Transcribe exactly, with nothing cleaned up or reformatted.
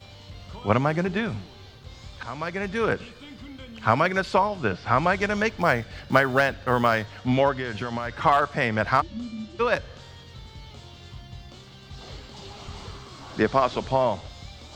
What am I going to do? How am I going to do it? How am I going to solve this? How am I going to make my, my rent or my mortgage or my car payment? How am I going to do it? The Apostle Paul